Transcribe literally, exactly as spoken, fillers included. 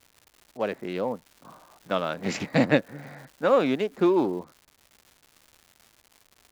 What if you don't? No, no, just kidding. No, you need to.